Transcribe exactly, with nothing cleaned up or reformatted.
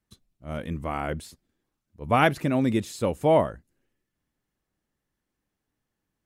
uh, in vibes. But vibes can only get you so far.